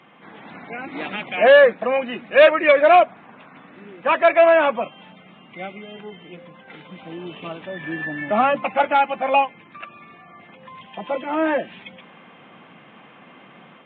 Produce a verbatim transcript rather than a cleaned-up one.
ए प्रमुख जी, ए वीडियो जनाब, क्या कर गए यहाँ पर? क्या कहाँ है पत्थर? कहाँ है पत्थर? लाओ, पत्थर कहाँ है?